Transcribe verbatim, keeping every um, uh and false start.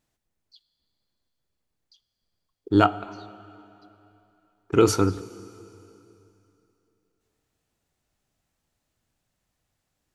لا. كروسورد.